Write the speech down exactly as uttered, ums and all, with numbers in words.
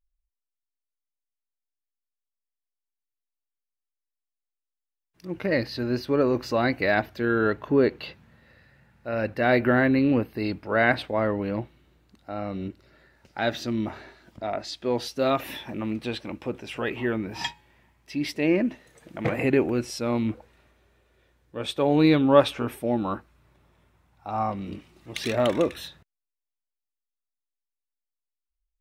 Okay, so this is what it looks like after a quick uh, die grinding with the brass wire wheel. Um, I have some uh, spill stuff, and I'm just going to put this right here on this T-stand. I'm going to hit it with some Rust-Oleum Rust Reformer. Um, we'll see how it looks.